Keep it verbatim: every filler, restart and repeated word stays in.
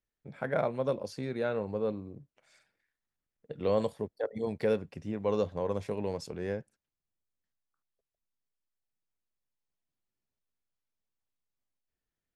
حاجة على المدى القصير يعني، والمدى ال- اللي هو نخرج كام يوم كده بالكتير، برضه احنا ورانا شغل ومسؤوليات.